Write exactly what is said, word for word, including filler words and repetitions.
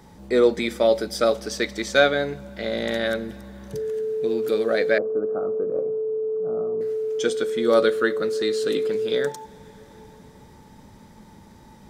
it'll default itself to sixty-seven, and we'll go right back to the concert A. Um, just a few other frequencies so you can hear.